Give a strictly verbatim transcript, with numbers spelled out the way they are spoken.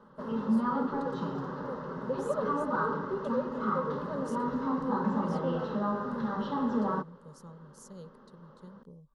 is now approaching. This Taiwan将采将通往在的列车马上就要。For some sake to resemble